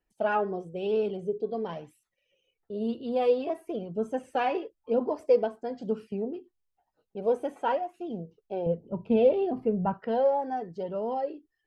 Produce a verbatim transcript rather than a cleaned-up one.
traumas deles e tudo mais. E, e aí, assim, você sai... Eu gostei bastante do filme, e você sai assim, é, ok, é um filme bacana, de herói,